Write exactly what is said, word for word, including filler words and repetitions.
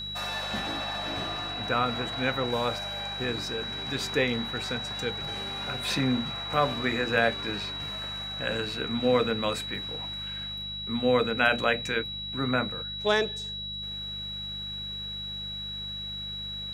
Don has never lost his uh, disdain for sensitivity. I've seen probably his act as, as more than most people, more than I'd like to remember. Clint.